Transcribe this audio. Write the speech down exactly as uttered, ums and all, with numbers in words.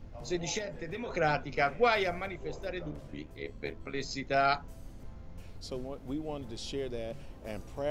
sedicente democratica, guai a manifestare dubbi e perplessità. So we wanted to share that and